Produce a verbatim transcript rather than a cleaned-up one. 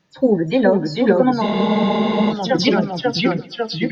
Trouve dès lors sur le commandement du